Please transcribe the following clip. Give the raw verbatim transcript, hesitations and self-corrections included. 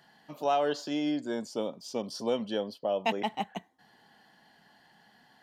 Sunflower seeds and some some Slim Jims probably.